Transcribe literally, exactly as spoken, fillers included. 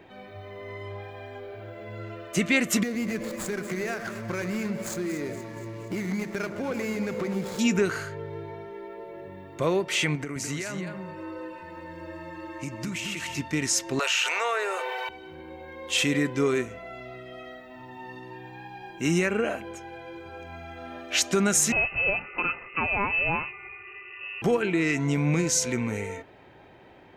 Теперь тебя видят в церквях, в провинции и в метрополии, на панихидах, по общим друзьям, идущих теперь сплошною чередой. И я рад, что на свете более немыслимые